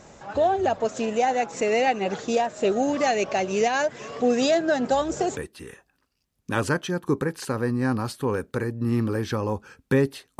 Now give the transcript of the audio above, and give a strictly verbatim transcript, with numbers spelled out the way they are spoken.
Con la posibilidad de acceder a energía segura, de calidad, pudiendo entonces... Na začiatku predstavenia na stole pred ním ležalo päť